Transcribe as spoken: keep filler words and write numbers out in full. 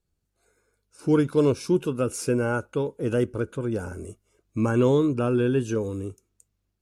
Fu riconosciuto dal Senato e dai pretoriani, ma non dalle legioni.